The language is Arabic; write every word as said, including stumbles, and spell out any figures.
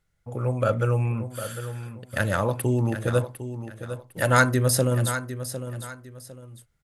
كلهم بقابلهم يعني على طول وكده. يعني عندي مثلا